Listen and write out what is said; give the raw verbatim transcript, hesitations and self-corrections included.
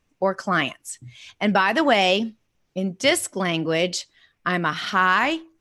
or clients. And by the way, in DISC language, I'm a high